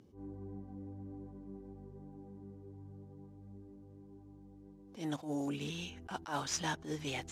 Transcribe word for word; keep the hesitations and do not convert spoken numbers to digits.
Den rolige og afslappede vejrtid